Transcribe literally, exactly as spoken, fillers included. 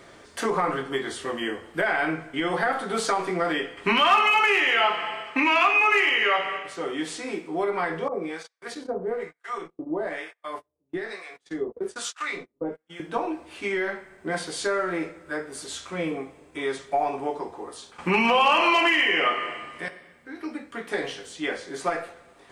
two hundred meters from you. Then you have to do something like it. Mamma mia! Mamma mia! So you see, what am I doing is, this is a very good way of getting into, it's a scream, but you don't hear necessarily that this scream is on vocal cords. Mamma mia! A little bit pretentious, yes. It's like,